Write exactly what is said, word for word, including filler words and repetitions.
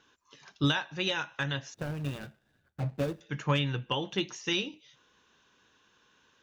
Latvia and Estonia are both between the Baltic Sea